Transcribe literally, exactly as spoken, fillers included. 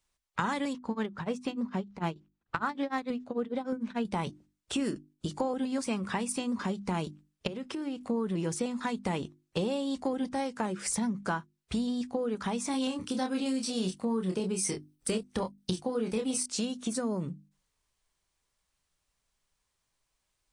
R イコール回戦敗退。アールアール イコールラウン敗退。Q イコール予選回戦敗退。エルキュー イコール予選敗退。A イコール大会不参加。P イコール開催延期。 ダブリュージー イコールデビス。Z イコールデビス地域ゾーン。